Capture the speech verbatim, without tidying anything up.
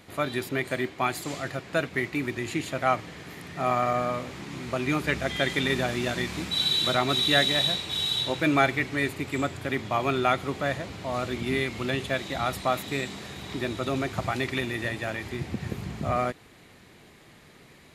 पर जिसमें करीब पाँच सौ अठहत्तर पेटी विदेशी शराब बल्लियों से ढक करके ले जाई जा रही थी, बरामद किया गया है। ओपन मार्केट में इसकी कीमत करीब बावन लाख रुपए है और ये बुलंदशहर के आसपास के जनपदों में खपाने के लिए ले जाई जा रही थी।